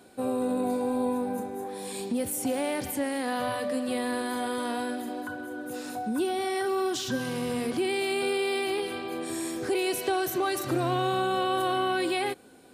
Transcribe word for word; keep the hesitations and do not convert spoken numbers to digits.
Нет в сердце огня. Неужели Христос мой скроет?